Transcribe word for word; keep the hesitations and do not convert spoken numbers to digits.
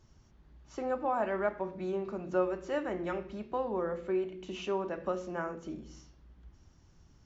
Singapore had a rep of being conservative and young people were afraid to show their personalities